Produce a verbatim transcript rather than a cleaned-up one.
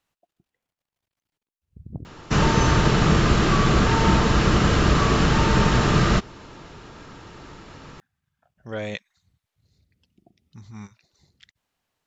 Right. Hmm.